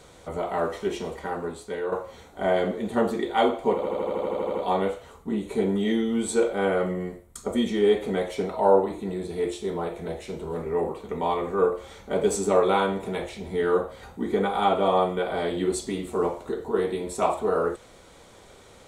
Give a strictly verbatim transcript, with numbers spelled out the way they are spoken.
of our traditional cameras there. Um, in terms of the output on it, we can use um, a V G A connection, or we can use a H D M I connection to run it over to the monitor. Uh, this is our LAN connection here. We can add on uh, U S B for upgrading software.